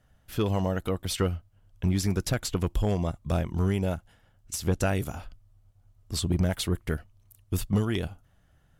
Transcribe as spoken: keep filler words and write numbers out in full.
Philharmonic Orchestra, and using the text of a poem by Marina Tsvetaeva. This will be Max Richter with Maria.